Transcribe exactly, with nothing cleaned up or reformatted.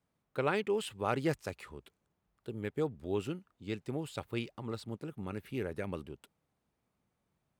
Client اوس واریاہ ژکھِ ہوٚت تہٕ مےٚ پیوٚو بوزن ییٚلہ تمو صفٲیی عملس متعلق منفی ردعمل دیت۔